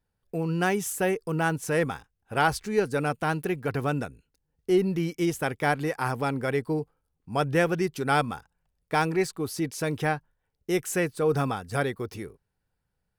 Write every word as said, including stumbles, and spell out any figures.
उन्नाइस सय उनान्सयमा राष्ट्रिय जनतान्त्रिक गठबन्धन, एनडिए सरकारले आह्वान गरेको मध्यावधि चुनावमा काङ्ग्रेसको सिट सङ्ख्या एक सय चौधमा झरेको थियो।